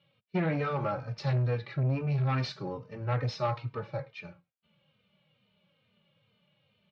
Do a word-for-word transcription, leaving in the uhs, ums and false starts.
Hirayama attended Kunimi High School in Nagasaki Prefecture.